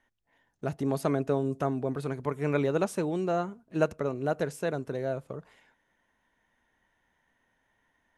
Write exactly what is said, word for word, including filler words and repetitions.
Lastimosamente un tan buen personaje, porque en realidad de la segunda, la, perdón, la tercera entrega de Thor,